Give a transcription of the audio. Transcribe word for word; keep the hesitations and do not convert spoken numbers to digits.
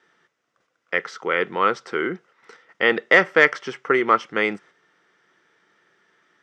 x squared minus two. And fx just pretty much means